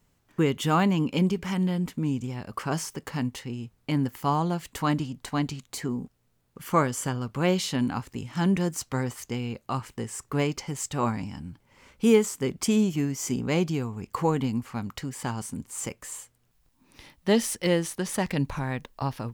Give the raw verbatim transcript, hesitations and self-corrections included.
We're joining independent media across the country in the fall of twenty twenty-two for a celebration of the hundredth birthday of this great historian. Here's the T U C radio recording from two thousand six. This is the second part of a